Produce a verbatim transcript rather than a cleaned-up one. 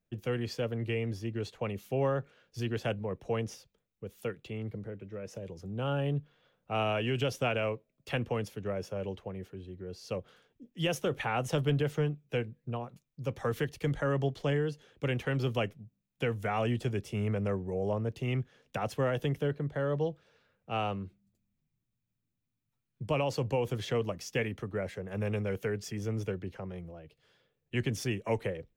thirty-seven games, Zegras twenty-four. Zegras had more points with thirteen compared to Draisaitl's nine. Uh, you adjust that out, ten points for Draisaitl, twenty for Zegras. So yes, their paths have been different. They're not the perfect comparable players, but in terms of like their value to the team and their role on the team, that's where I think they're comparable. Um, but also both have showed like steady progression. And then in their third seasons, they're becoming like, you can see, okay,